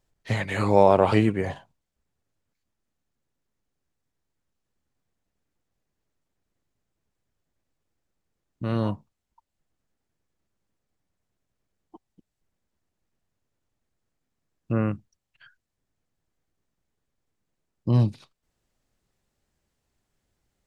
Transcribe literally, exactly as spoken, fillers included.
يعني هو رهيب يعني. امم. امم. امم.